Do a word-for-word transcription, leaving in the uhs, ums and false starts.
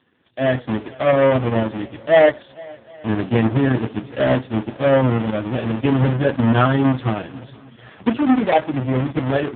X, make it O, otherwise make it X. And then again here, if it's X, make it O, otherwise, and again, we're going to do that nine times. Which wouldn't be that big a deal. We could let it